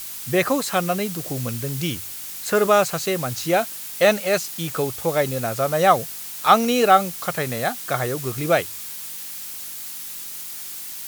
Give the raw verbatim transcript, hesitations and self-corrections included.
बेखौ सान्नानै दुखु मोनदों दि सोरबा सासे मानसिया एन एस इ खौ थगायनो नाजानायाव आंनि रां खाथायनाया गाहायाव गोग्लैबाय।